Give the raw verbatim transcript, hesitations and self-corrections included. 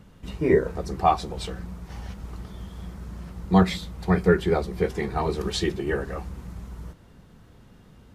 here. That's impossible, sir. March twenty-third, two thousand fifteen. How was it received a year ago?